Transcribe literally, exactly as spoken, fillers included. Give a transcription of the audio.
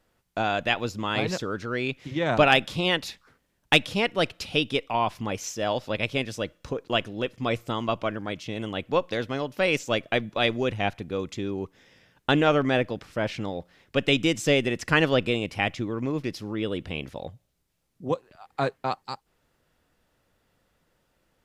Uh, that was my surgery. Yeah. But I can't, I can't like take it off myself. Like I can't just like put, like lift my thumb up under my chin and like, whoop, there's my old face. Like I, I would have to go to another medical professional. But they did say that it's kind of like getting a tattoo removed. It's really painful. What? I, I, I...